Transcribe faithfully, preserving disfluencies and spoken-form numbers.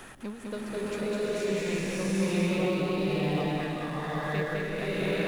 It was those good trailers.